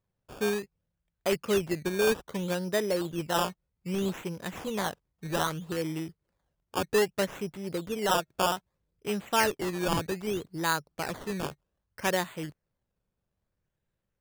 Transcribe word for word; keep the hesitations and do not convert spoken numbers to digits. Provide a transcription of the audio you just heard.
ꯑꯩꯈꯣꯏꯒꯤ ꯚꯤꯂꯦꯖ ꯈꯨꯡꯒꯪꯗ ꯂꯩꯔꯤꯕ ꯃꯤꯁꯤꯡ ꯑꯁꯤꯅ ꯌꯥꯝ ꯍꯦꯜꯂꯤ꯫ ꯑꯇꯣꯞꯄ ꯁꯤꯇꯤꯗꯒꯤ ꯂꯥꯛꯄ, ꯏꯝꯐꯥꯜ ꯑꯦꯔꯤꯌꯥꯗꯒꯤ ꯂꯥꯛꯄ ꯑꯁꯤꯅ ꯈꯔ ꯍꯩ꯫